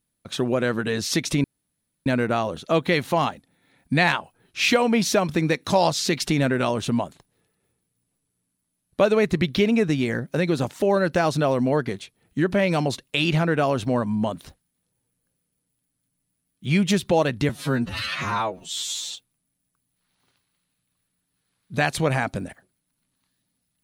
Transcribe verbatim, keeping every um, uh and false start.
or whatever it is, sixteen hundred dollars. Okay, fine. Now, show me something that costs sixteen hundred dollars a month. By the way, at the beginning of the year, I think it was a four hundred thousand dollars mortgage. You're paying almost eight hundred dollars more a month. You just bought a different house. That's what happened there.